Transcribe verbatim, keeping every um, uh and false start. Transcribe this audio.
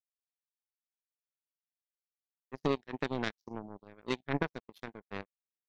जैसे एक घंटे में मैक्सिमम हो जाएगा, एक घंटा सफिशिएंट होता है।